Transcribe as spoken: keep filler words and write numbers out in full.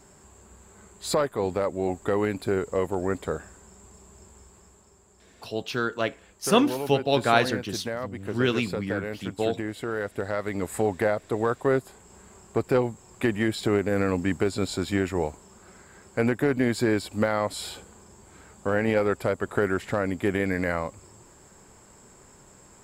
cycle that will go into overwinter. Culture, like They're some football guys are just now really weird people. Reducer after having a full gap to work with, but they'll get used to it and it'll be business as usual. And the good news is mouse or any other type of critters trying to get in and out